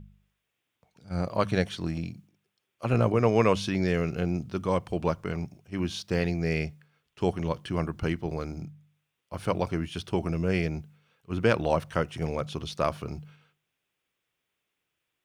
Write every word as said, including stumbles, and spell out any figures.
Uh, I can actually, I don't know, when I, when I was sitting there and, and the guy, Paul Blackburn, he was standing there talking to like two hundred people, and I felt like he was just talking to me, and it was about life coaching and all that sort of stuff. And